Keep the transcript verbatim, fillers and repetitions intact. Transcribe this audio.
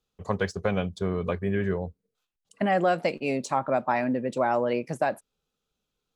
context dependent to like the individual. And I love that you talk about bio-individuality, because that's